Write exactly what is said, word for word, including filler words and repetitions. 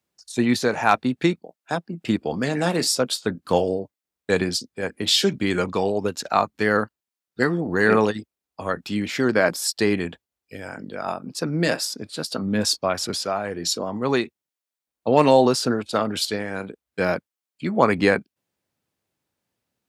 So you said happy people, happy people, man, that is such the goal that is, that it should be the goal that's out there. Very rarely or do you hear that stated. And um, it's a miss. It's just a miss by society. So I'm really, I want all listeners to understand that if you want to get